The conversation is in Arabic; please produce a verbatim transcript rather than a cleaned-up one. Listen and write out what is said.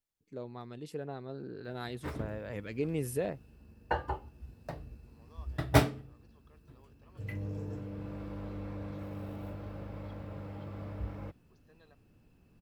لو ما عمليش اللي انا عمل اللي انا عايزه فهيبقى جني ازاي؟ الموضوع يعني انا جيت فكرت اللي هو طالما انت كده كده هتعمل كل حاجه، خلاص ما تفكرش في الموضوع، واستنى لما